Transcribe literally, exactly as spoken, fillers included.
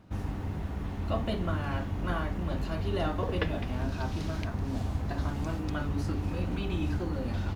ก็เป็นมานานเหมือนครั้งที่แล้วก็เป็นแบบนี้ครับที่มาหาคุณหมอแต่คราวนี้มันมันรู้สึกไม่ไม่ดีขึ้นเลยครับ